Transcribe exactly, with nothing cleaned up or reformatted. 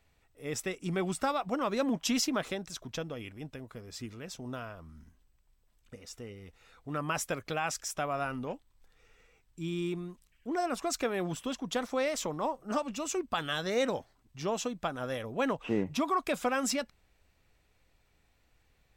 Este, y me gustaba, bueno, había muchísima gente escuchando a Irving, tengo que decirles, una, este, una masterclass que estaba dando. Y una de las cosas que me gustó escuchar fue eso, ¿no? No, yo soy panadero, yo soy panadero. Bueno, sí. Yo creo que Francia